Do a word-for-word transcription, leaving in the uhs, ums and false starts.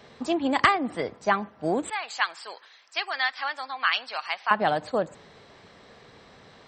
金平的案子将不再上诉。结果呢，台湾总统马英九还发表了措辞。